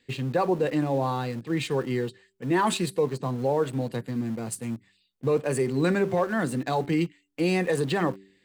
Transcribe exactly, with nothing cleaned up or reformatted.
doubled the N O I in three short years. But now she's focused on large multifamily investing, both as a limited partner, as an L P, and as a general.